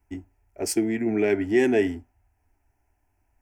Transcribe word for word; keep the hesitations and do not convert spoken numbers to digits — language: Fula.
asawi ɗum laabi jeenayi.